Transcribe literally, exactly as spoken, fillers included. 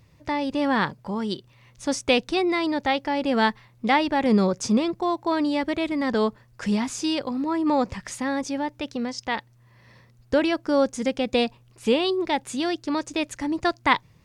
タイではごい、そして県内の大会ではライバルの知念高校に敗れるなど悔しい思いもたくさん味わってきました。努力を続けて全員が強い気持ちでつかみ取った